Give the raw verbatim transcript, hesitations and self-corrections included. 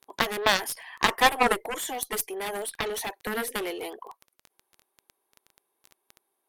además a cargo de cursos destinados a los actores del elenco.